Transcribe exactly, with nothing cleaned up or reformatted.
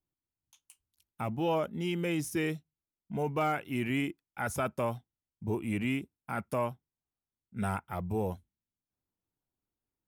Abụọ n'ime ise mụbaa iri asatọ bụ iri atọ na abụọ.